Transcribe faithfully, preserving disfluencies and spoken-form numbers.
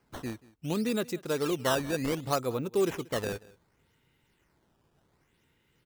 ಮುಂದಿನ ಚಿತ್ರಗಳು ಬಾಯಿಯ ಮೇಲ್ಭಾಗವನ್ನು ತೋರಿಸುತ್ತವೆ.